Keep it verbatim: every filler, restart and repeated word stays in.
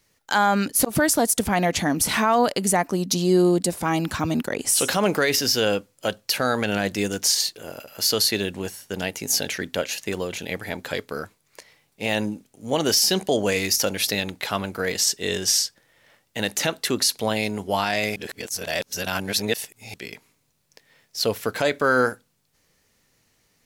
Um, so first, let's define our terms. How exactly do you define common grace? So common grace is a, a term and an idea that's uh, associated with the nineteenth century Dutch theologian Abraham Kuyper. And one of the simple ways to understand common grace is an attempt to explain why it's an be. So for Kuyper,